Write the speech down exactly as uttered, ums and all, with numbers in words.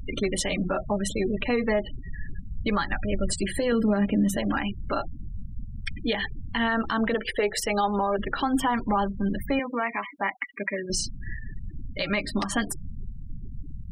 exactly the same, but obviously with COVID you might not be able to do field work in the same way. But yeah, um, I'm going to be focusing on more of the content rather than the field work aspect because it makes more sense.